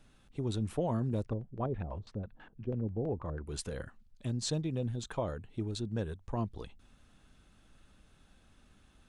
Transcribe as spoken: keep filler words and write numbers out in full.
He was informed at the White House that General Beauregard was there, and sending in his card, he was admitted promptly.